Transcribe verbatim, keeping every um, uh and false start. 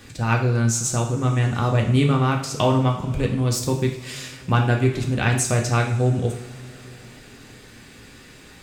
Tage, dann ist es auch immer mehr ein Arbeitnehmermarkt, das ist auch nochmal ein komplett neues Topic, man da wirklich mit ein, zwei Tagen Homeoffice